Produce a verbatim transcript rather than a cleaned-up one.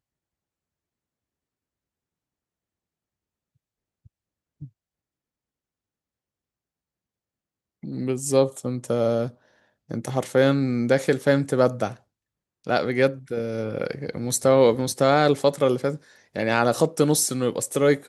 بالضبط، أنت أنت حرفيًا داخل فاهم تبدع. لأ بجد، آه، مستوى مستواه الفترة اللي فاتت يعني على خط نُص إنه يبقى striker